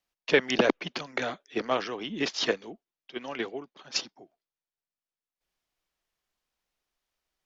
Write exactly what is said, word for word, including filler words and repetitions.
Camilla Pitanga et Marjorie Estiano tenant les rôles principaux.